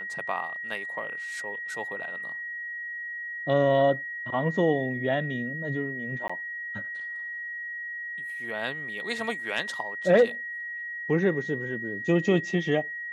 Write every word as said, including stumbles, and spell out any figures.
才把那一块收收回来的呢？呃，唐宋元明，那就是明朝。元明为什么元朝之哎，间？不是不是不是不是，就就其实